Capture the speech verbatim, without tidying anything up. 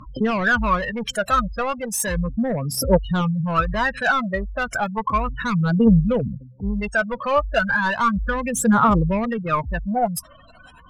Jara har riktat anklagelser mot Måns och han har därför anlitat advokat Hanna Lindblom. Enligt advokaten är anklagelserna allvarliga och att Måns